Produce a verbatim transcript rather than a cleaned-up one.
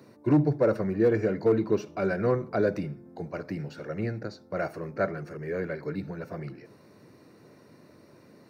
Grupos para familiares de alcohólicos Al-Anon Alatín. Compartimos herramientas para afrontar la enfermedad del alcoholismo en la familia.